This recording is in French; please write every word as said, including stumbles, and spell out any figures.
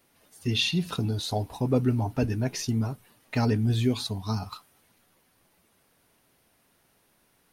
Ces chiffres ne sont probablement pas des maxima car les mesures sont rares.